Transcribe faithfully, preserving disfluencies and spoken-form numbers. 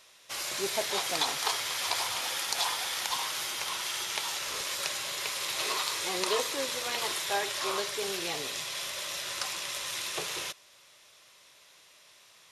you put this in. And this is when it starts looking yummy.